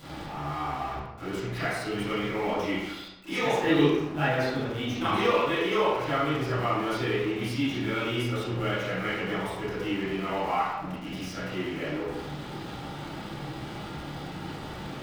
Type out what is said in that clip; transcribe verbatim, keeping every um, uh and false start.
Ah, che cazzo di solito oggi? Io dai, ascolta, dici. No, io, io chiaramente stiamo parlando di una serie di P C generalista, super, cioè non è che abbiamo aspettative di una roba di chissà che livello.